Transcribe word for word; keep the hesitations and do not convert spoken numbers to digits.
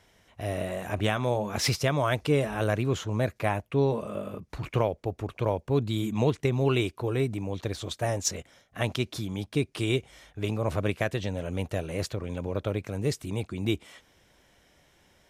Eh, abbiamo, assistiamo anche all'arrivo sul mercato, eh, purtroppo, purtroppo, di molte molecole, di molte sostanze anche chimiche che vengono fabbricate generalmente all'estero in laboratori clandestini, quindi